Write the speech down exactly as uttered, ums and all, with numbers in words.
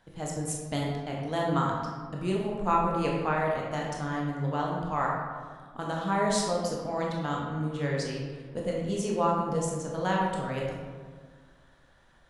has been spent at Glenmont, a beautiful property acquired at that time in Llewellyn Park, on the higher slopes of Orange Mountain, New Jersey, within an easy walking distance of the laboratory.